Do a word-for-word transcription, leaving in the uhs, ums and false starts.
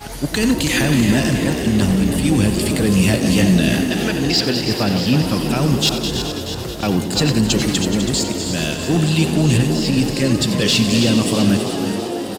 وكانوا كيحاولوا ما امكن انهم ينفيوا هذه الفكره نهائيا. اما بالنسبه للايطاليين فبقاو او حتى البنت حيت هو مسلم، وباللي يكون هذا السيد كان تبع شي ديانه اخرى